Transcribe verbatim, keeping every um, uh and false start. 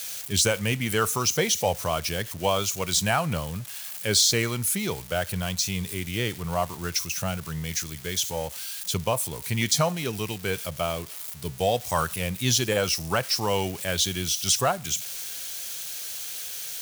is that maybe their first baseball project was what is now known as Salem Field back in nineteen eighty-eight when Robert Rich was trying to bring Major League Baseball to Buffalo. Can you tell me a little bit about the ballpark, and is it as retro as it is described as?